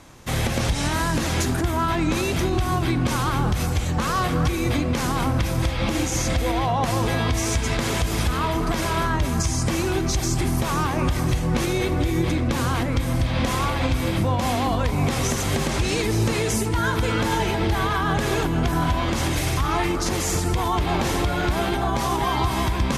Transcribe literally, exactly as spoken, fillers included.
Just follow along.